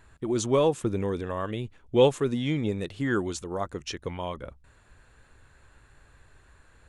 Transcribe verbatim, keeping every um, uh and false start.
It was well for the Northern Army, well for the Union that here was the Rock of Chickamauga.